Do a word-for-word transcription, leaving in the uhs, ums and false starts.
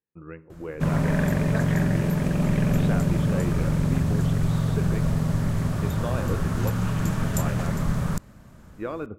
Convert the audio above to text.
Wondering where that is. Southeast Asia, to be more specific, is an island in longitude Thailand. The island of